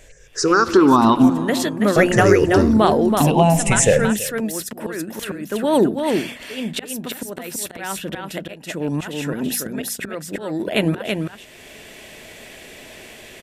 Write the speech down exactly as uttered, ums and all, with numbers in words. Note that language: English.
So after a while, knitted merino mould mushrooms grew through the wool. Then just before they sprouted into actual mushrooms, a mixture of wool and